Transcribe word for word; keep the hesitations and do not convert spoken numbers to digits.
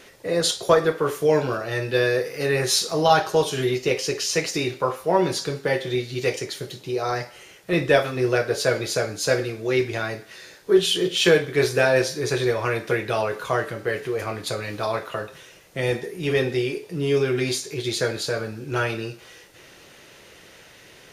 is quite a performer, and uh, it is a lot closer to the G T X six sixty in performance compared to the G T X six fifty Ti, and it definitely left the seventy-seven seventy way behind, which it should, because that is essentially a one hundred thirty dollar card compared to a one hundred seventy-nine dollar card. And even the newly released H D seventy-seven ninety